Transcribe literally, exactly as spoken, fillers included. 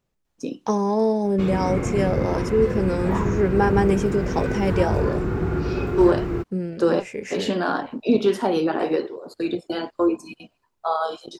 对。哦，了解了，就是可能就是慢慢那些就淘汰掉了。对，嗯，对，是是。但是呢，预制菜也越来越多，所以这些都已经呃，已经